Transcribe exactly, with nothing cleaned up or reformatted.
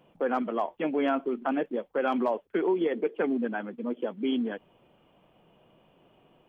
ခွဲတန်းဘလောက်ပြင်ပွင့်ရဆိုစာနဲ့ပြခွဲတန်းဘလောက်ထွေအုပ်ရဲ့တွက်ချက်မှုနဲ့နိုင်မှာကျွန်တော်ရှာပေးနေ